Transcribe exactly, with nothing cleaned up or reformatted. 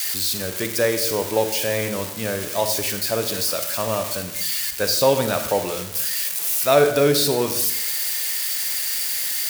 There's, you know, big data or blockchain or, you know, artificial intelligence that have come up and they're solving that problem. Those sort of